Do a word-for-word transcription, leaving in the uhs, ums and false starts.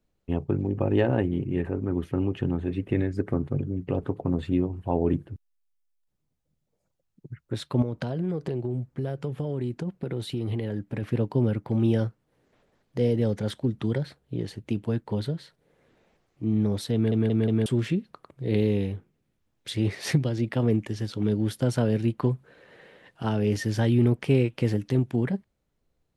comida pues muy variada y, y esas me gustan mucho. No sé si tienes de pronto algún plato conocido favorito. Pues como tal no tengo un plato favorito, pero sí en general prefiero comer comida de, de otras culturas y ese tipo de cosas. No sé, me, me, me, me- sushi. eh, sí, sí, básicamente es eso. Me gusta, saber rico. A veces hay uno que, que es el tempura.